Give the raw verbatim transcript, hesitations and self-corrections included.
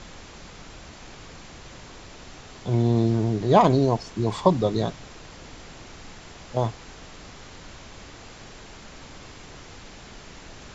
إمم، يعني يُف يُفضّل يعني. آه.